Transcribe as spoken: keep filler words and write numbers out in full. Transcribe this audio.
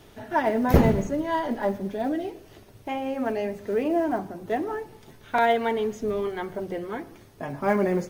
Hi, my name is Sinja and I'm from Germany. Hey, my name is Karina and I'm from Denmark. Hi, my name is Simone and I'm from Denmark. And hi, my name is